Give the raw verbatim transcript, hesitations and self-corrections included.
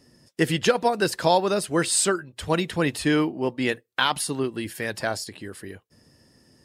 If you jump on this call with us, we're certain twenty twenty-two will be an absolutely fantastic year for you.